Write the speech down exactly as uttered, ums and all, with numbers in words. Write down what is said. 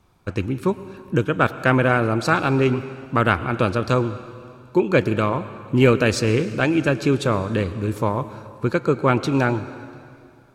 Ở tỉnh Vĩnh Phúc được lắp đặt camera giám sát an ninh, bảo đảm an toàn giao thông. Cũng kể từ đó, nhiều tài xế đã nghĩ ra chiêu trò để đối phó với các cơ quan chức năng.